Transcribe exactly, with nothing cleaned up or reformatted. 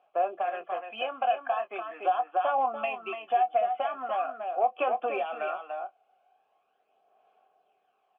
în care să fie îmbrăcat exact ca un medic, ceea ce înseamnă o cheltuială,